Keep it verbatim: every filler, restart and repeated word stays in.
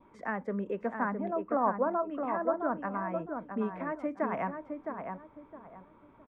อาจจะมีเอกสารให้เรากรอกว่าเรามีค่าลดหย่อนอะไรมีค่าใช้จ่ายอะไร